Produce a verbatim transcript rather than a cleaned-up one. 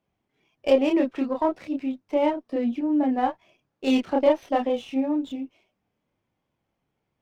Elle est le plus grand tributaire de l'Yamuna et traverse la région du